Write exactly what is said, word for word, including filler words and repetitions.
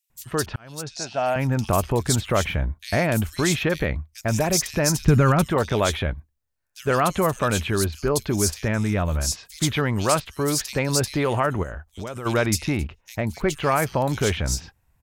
For timeless design and thoughtful construction, and free shipping, and that extends to their outdoor collection. Their outdoor furniture is built to withstand the elements, featuring rust-proof stainless steel hardware, weather-ready teak, and quick-dry foam cushions.